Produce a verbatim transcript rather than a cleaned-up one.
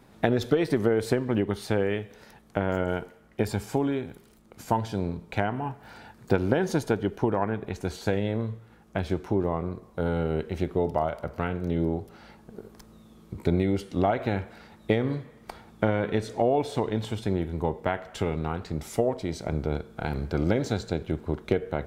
And it's basically very simple. You could say uh, it's a fully functioning camera. The lenses that you put on it is the same as you put on uh, if you go buy a brand new, the newest Leica M. Uh, it's also interesting, you can go back to the nineteen forties and the, and the lenses that you could get back